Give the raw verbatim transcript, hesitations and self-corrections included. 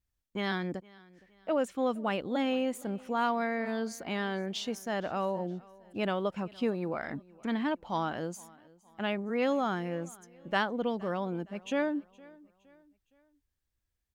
and it was full of white lace and flowers. And she said, "Oh, you know, look how cute you were." And I had a pause, and I realized that little girl in the picture